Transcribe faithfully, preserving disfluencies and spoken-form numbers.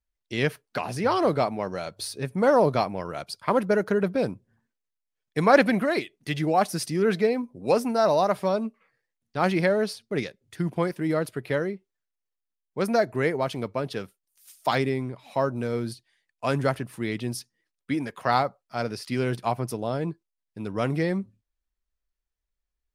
if Gaziano got more reps, if Merrill got more reps, how much better could it have been? It might have been great. Did you watch the Steelers game? Wasn't that a lot of fun? Najee Harris, what do you get? two point three yards per carry? Wasn't that great watching a bunch of fighting, hard-nosed, undrafted free agents beating the crap out of the Steelers offensive line in the run game?